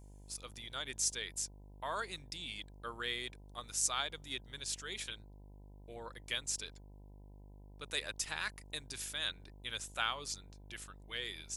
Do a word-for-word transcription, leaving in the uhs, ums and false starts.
of the United States are indeed arrayed on the side of the administration or against it, but they attack and defend in a thousand different ways.